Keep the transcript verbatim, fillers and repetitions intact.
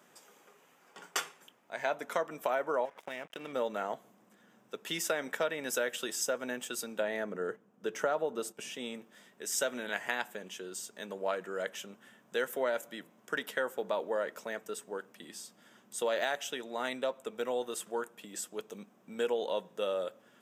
I have the carbon fiber all clamped in the mill now. The piece I am cutting is actually seven inches in diameter. The travel of this machine is seven and a half inches in the Y direction. Therefore, I have to be pretty careful about where I clamp this workpiece. So I actually lined up the middle of this workpiece with the middle of the